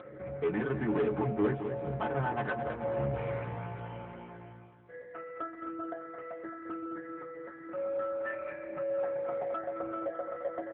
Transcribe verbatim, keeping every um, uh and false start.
en r t v punto es barra a la carta.